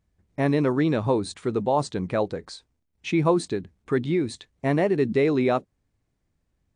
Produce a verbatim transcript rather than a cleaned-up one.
and an arena host for the Boston Celtics. She hosted, produced, and edited Daily Up.